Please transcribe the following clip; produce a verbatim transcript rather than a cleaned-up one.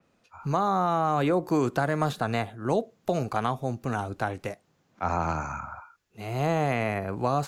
まあ、よく打たれましたね。ろっぽんかな、ホームラン打たれて。ああ。ねえ、ワー